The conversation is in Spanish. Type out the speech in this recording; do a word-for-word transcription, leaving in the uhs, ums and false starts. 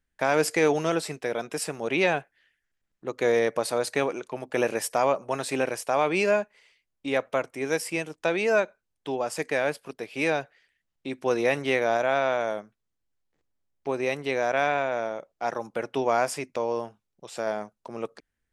Cada vez que uno de los integrantes se moría, lo que pasaba es que como que le restaba, bueno, sí le restaba vida y a partir de cierta vida tu base quedaba desprotegida y podían llegar a, podían llegar a, a romper tu base y todo. O sea, como lo que